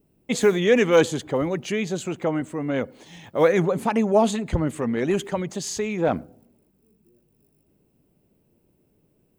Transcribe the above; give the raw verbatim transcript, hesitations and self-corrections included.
The creator of the universe is coming. Well, Jesus was coming for a meal. In fact, he wasn't coming for a meal. He was coming to see them.